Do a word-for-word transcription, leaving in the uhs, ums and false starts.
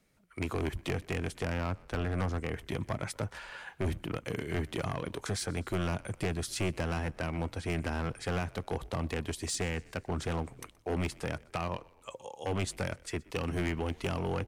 niin yhtiöt tietysti ajaa tällaisen osakeyhtiön parasta yhtiöhallituksessa, niin kyllä tietysti siitä lähdetään, mutta siitähän se lähtökohta on tietysti se, että kun siellä on omistajat, tai omistajat sitten on hyvinvointialueet,